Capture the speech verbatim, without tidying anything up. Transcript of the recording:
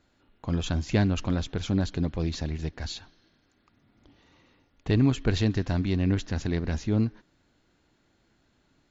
con los ancianos, con las personas que no podéis salir de casa. Tenemos presente también en nuestra celebración